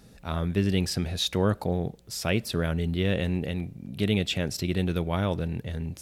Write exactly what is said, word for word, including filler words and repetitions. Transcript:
um, visiting some historical sites around India and, and getting a chance to get into the wild and, and